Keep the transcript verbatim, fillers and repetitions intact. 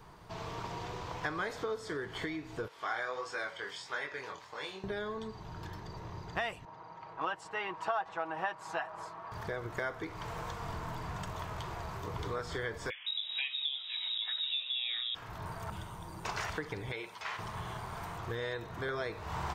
Am I supposed to retrieve the files after sniping a plane down? Hey, and let's stay in touch on the headsets. Copy, copy. Unless your headset. Freaking hate. Man, they're like